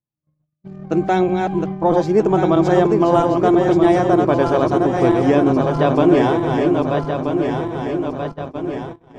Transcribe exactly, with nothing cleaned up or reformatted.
Tentang proses ini teman-teman saya melakukan penyayatan pada salah satu bagian cabangnya, cabangnya, cabangnya.